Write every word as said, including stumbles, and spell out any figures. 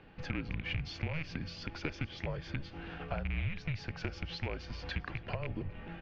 to resolution slices, successive slices, and we use these successive slices to compile them